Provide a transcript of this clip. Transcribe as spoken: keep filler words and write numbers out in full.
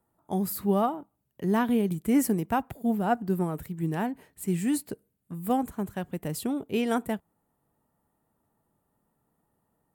En soi, la réalité, ce n'est pas prouvable devant un tribunal, c'est juste votre interprétation et l'interprétation.